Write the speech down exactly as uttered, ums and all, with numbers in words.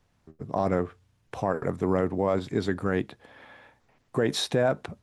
auto part of the road was, is a great, great step.